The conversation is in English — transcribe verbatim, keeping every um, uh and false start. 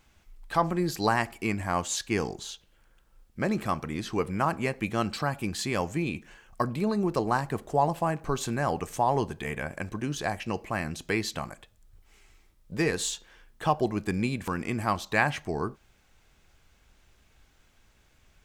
Companies lack in-house skills. Many companies who have not yet begun tracking C L V are dealing with a lack of qualified personnel to follow the data and produce actionable plans based on it. This, coupled with the need for an in-house dashboard